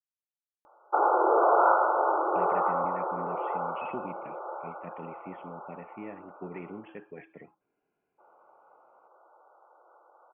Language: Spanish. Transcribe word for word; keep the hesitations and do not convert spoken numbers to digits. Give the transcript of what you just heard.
La pretendida conversión súbita al catolicismo parecía encubrir un secuestro.